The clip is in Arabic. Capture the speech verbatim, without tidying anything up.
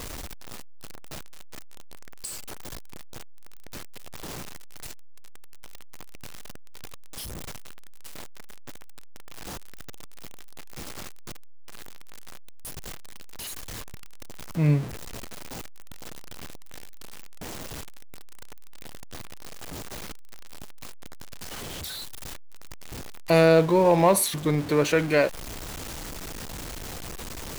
امم آه جوه مصر كنت بشجع